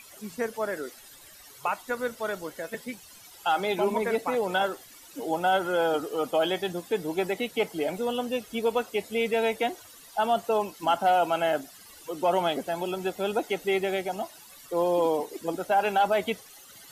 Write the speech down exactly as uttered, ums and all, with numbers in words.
কিসের পরে রয়েছে? বাথটবের পরে বসে আছে। ঠিক আমি রুমে গেছি, ওনার ওনার টয়লেটে ঢুকতে ঢুকে দেখি কেটলি। আমি বললাম যে কি ব্যাপার, কেটলি এই জায়গায় কেন? আমার তো মাথা মানে গরম হয়ে গেছে। আমি বললাম যে সোহেল ভাই কেটলি এই জায়গায় কেন? তো বলতেছে আরে না ভাই কি